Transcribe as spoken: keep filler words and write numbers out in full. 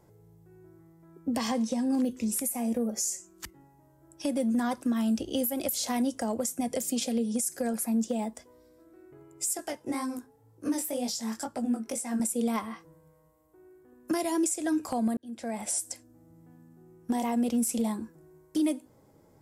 Bahagyang ngumiti si Cyrus. He did not mind even if Shanika was not officially his girlfriend yet. Sapat nang masaya siya kapag magkasama sila. Marami silang common interest. Marami rin silang pinag